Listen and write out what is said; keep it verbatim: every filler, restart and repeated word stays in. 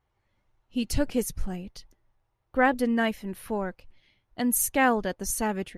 He took his plate, grabbed a knife and fork, and scowled at the savagery